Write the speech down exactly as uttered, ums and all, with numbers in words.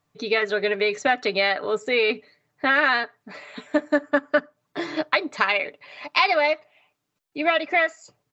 You guys are going to be expecting it. We'll see. I'm tired. Anyway, you ready, Chris?